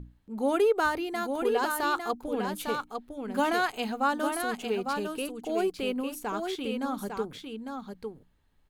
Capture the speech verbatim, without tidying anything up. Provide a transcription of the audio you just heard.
ગોળીબારીના ખુલાસા અપૂર્ણ છે. ઘણા અહેવાલો સૂચવે છે કે કોઈ તેનું સાક્ષી ન હતું.